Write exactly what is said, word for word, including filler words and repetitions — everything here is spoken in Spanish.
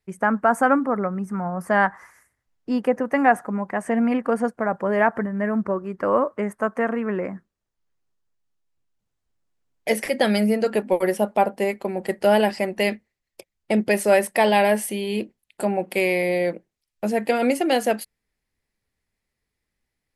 están, pasaron por lo mismo, o sea, y que tú tengas como que hacer mil cosas para poder aprender un poquito, está terrible. Es que también siento que por esa parte, como que toda la gente empezó a escalar así, como que, o sea, que a mí se me hace